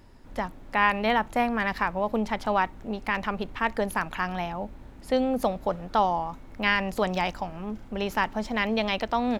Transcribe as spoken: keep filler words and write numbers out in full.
จากการได้รับแจ้งมานะคะเพราะว่าคุณชัชวัฒน์มีการทำผิดพลาดเกินสามครั้งแล้วซึ่งส่งผลต่องานส่วนใหญ่ของบริษัทเพราะฉะนั้นยังไงก็ต้อง